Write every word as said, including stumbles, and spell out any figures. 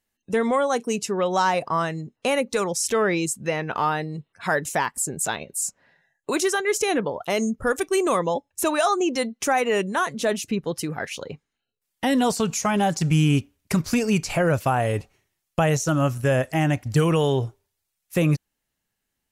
they're more likely to rely on anecdotal stories than on hard facts in science, which is understandable and perfectly normal. So we all need to try to not judge people too harshly. And also try not to be completely terrified by some of the anecdotal things.